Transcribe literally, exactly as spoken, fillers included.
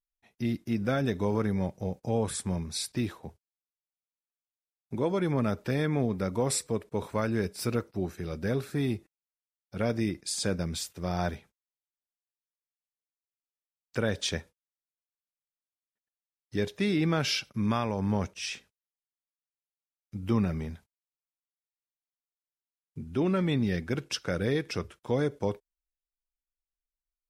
I i dalje govorimo o osmom stihu. Govorimo na temu da Gospod pohvaljuje crkvu u Filadelfiji radi sedam stvari. Treće. Jer ti imaš malo moći. Dunamin. Dunamin je grčka reč od koje pot...